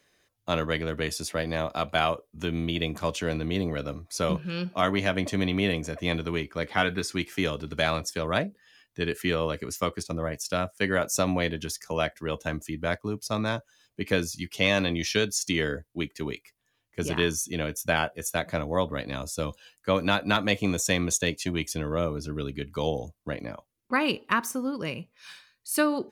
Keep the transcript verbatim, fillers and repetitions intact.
on a regular basis right now about the meeting culture and the meeting rhythm. So mm-hmm. are we having too many meetings at the end of the week? Like, how did this week feel? Did the balance feel right? Did it feel like it was focused on the right stuff? Figure out some way to just collect real-time feedback loops on that, because you can and you should steer week to week. Because yeah. it is, you know, it's that it's that kind of world right now. So go not not making the same mistake two weeks in a row is a really good goal right now. Right. Absolutely. So